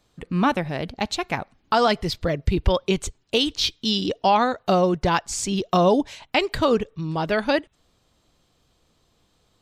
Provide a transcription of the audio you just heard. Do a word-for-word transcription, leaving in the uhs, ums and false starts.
motherhood at checkout. I like this bread, people. It's H E R O dot C O and code motherhood.